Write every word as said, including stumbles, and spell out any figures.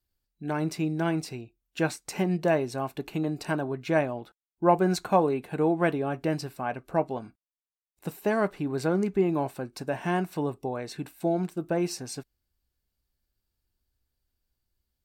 nineteen ninety, just ten days after King and Tanner were jailed, Robin's colleague had already identified a problem. The therapy was only being offered to the handful of boys who'd formed the basis of